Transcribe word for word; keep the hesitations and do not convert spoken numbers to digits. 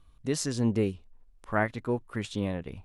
This is indeed practical Christianity.